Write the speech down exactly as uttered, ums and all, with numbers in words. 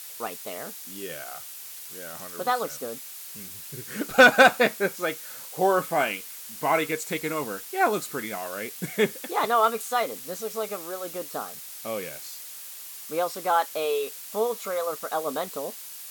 right there. Yeah. Yeah, one hundred percent. But that looks good. It's like horrifying. Body gets taken over. Yeah, it looks pretty alright. Yeah, no, I'm excited. This looks like a really good time. Oh, yes. We also got a full trailer for Elemental.